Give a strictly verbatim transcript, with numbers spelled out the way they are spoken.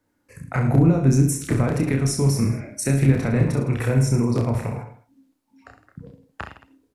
Angola besitzt gewaltige Ressourcen, sehr viele Talente und grenzenlose Hoffnung.